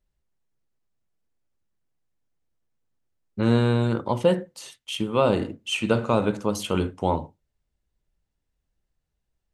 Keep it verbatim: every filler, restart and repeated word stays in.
Euh, en fait, tu vois, je suis d'accord avec toi sur le point.